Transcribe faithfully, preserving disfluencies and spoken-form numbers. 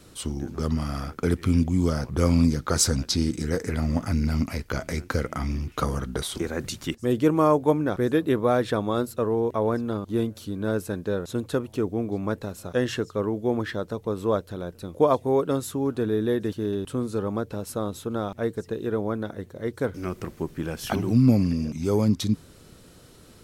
su gama ƙarfin gwiwa don ya kasance ire-iren wa'annan aika-aikar an kawar da su. Mai girma gwamna bai daɗe ba jami'an tsaro a wannan yanki na Zandar sun tafke gungun matasa 'yan shekaru goma sha takwas zuwa talatin. Ko akwai waɗansu dalilai da ke tunzura matasan suna aikata irin wannan aika-aikar? Al'ummanmu yawancin